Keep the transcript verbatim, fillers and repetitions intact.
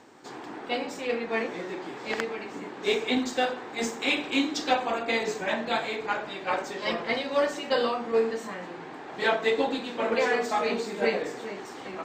Can you see everybody? Everybody see. एक inch का इस एक इंच का फर्क है इस बहन का एक हाथ एक हाथ से. And, and you going to see the Lord growing the sand. फिर आप देखोगे कि परमेश्वर साथ में सीधा है.